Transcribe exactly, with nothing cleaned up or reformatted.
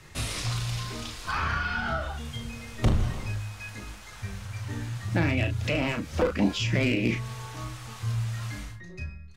I got a damn fucking tree.